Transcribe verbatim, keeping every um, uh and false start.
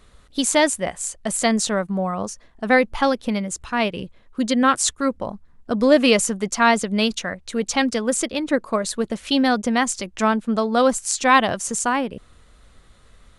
He says this, a censor of morals, a very pelican in his piety, who did not scruple, oblivious of the ties of nature, to attempt illicit intercourse with a female domestic drawn from the lowest strata of society.